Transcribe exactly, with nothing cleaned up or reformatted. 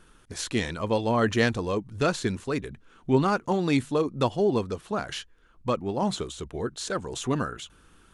The skin of a large antelope, thus inflated, will not only float the whole of the flesh, but will also support several swimmers.